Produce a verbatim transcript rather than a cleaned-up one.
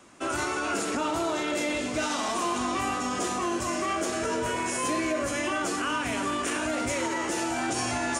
City of Ravenna, I am out of here.